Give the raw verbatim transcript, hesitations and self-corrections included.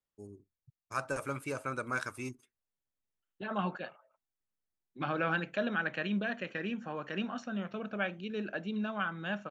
وحتى افلام فيها افلام دمها خفيف. لا ما هو ك... ما هو لو هنتكلم على كريم بقى ككريم، فهو كريم اصلا يعتبر تبع الجيل القديم نوعا ما.